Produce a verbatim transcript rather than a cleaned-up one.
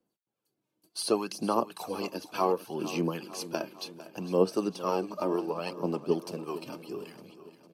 So it's not quite as powerful as you might expect, and most of the time I rely on the built-in vocabulary.